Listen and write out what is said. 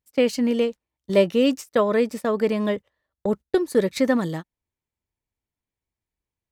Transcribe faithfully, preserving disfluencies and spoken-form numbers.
സ്റ്റേഷനിലെ luggage storage സൗകര്യങ്ങൾ ഒട്ടും സുരക്ഷിതമല്ല.